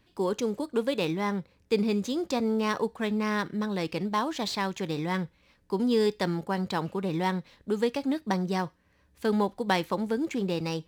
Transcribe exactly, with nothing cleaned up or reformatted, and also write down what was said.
của Trung Quốc đối với Đài Loan, tình hình chiến tranh Nga-Ukraine mang lời cảnh báo ra sao cho Đài Loan, cũng như tầm quan trọng của Đài Loan đối với các nước bang giao. Phần một của bài phỏng vấn chuyên đề này